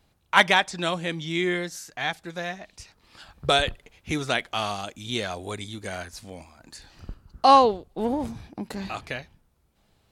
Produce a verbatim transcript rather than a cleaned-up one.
I got to know him years after that, but he was like, uh, yeah, what do you guys want? Oh, ooh, okay. Okay.